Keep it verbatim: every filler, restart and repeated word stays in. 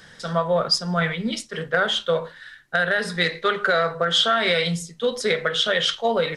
самого, самой министра, да, что разве только большая институция, большая школа или